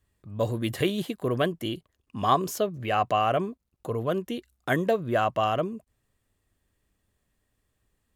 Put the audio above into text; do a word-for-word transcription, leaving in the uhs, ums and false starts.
बहुविधैः कुर्वन्ति मांसव्यापारं कुर्वन्ति अण्डव्यापारं